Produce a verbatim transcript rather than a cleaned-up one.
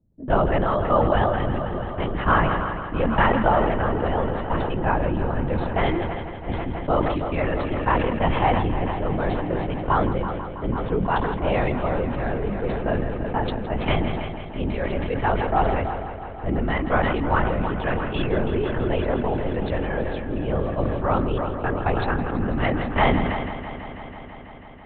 Dolphin Alpha Wellen and hi, you're bad Dolphin on Wells, asking how you understand? Spoke you fearlessly fired the head he had so mercilessly pounded, and threw back his hair involuntarily bristled as a hen, injured it without profit. When the man brought him water, he drank eagerly and later bolted a generous meal of raw meat, and by chance from the man's hand.